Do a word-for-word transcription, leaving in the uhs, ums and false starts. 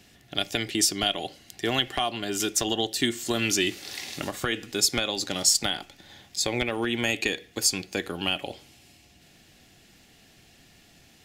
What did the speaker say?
and a thin piece of metal. The only problem is it's a little too flimsy, and I'm afraid that this metal is going to snap. So I'm going to remake it with some thicker metal.